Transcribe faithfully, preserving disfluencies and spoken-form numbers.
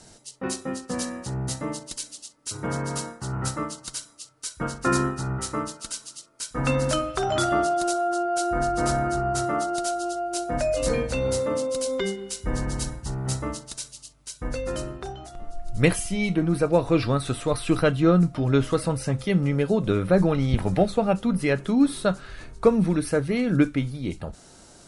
Merci de nous avoir rejoints ce soir sur Radion pour le soixante-cinquième numéro de Wagon Livre. Bonsoir à toutes et à tous. Comme vous le savez, le pays est en